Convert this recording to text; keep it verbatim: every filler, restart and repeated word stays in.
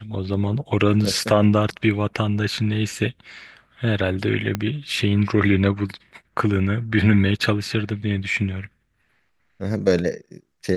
O zaman oranın standart bir vatandaşı neyse herhalde öyle bir şeyin rolüne bu kılını bürünmeye çalışırdım diye düşünüyorum. Aha, böyle